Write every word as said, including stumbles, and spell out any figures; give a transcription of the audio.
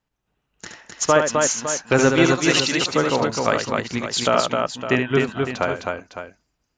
Zweitens, reservieren sich die nicht bevölkerungsreichen Mitgliedstaaten den Löwenanteil.